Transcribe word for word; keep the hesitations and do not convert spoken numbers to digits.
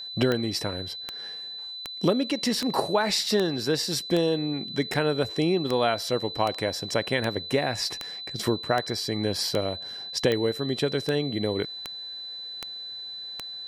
during these times. Let me get to some questions. This has been the kind of the theme of the last several podcasts, since I can't have a guest because we're practicing this uh, stay away from each other thing. You know what it